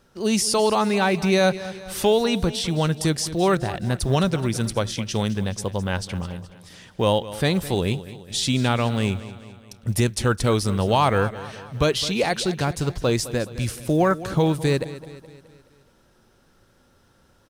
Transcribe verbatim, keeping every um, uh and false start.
sold on the idea fully, but she wanted to explore that, and that's one of the reasons why she joined the Next Level Mastermind. Well, thankfully, she not only dipped her toes in the water, but she actually got to the place that before COVID